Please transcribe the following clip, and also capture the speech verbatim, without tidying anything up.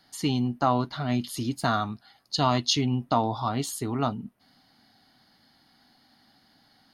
善到太子站，再轉渡海小輪